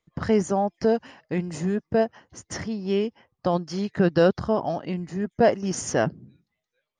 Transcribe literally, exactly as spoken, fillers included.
présentent une jupe striée tandis que d'autres ont une jupe lisse.